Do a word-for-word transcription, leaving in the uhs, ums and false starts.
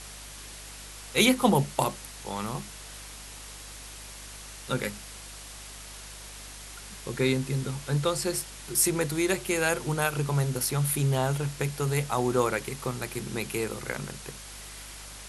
Ella es como pop, ¿o no? Ok, ok, entiendo. Entonces, si me tuvieras que dar una recomendación final respecto de Aurora, que es con la que me quedo realmente.